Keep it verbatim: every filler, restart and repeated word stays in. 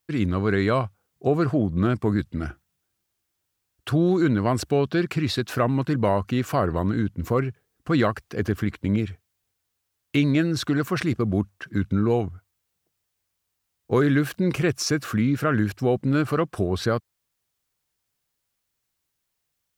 innover øya, over hodene på guttene. To undervannsbåter krysset fram og tilbake i farvannet utenfor, på jakt etter flyktninger. Ingen skulle få slippe bort uten lov. Og i luften kretset fly fra luftvåpenet for å påse at